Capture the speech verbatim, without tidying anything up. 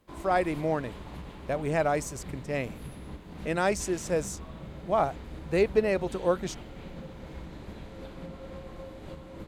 Friday morning that we had ISIS contained. And ISIS has, what? They've been able to orchestrate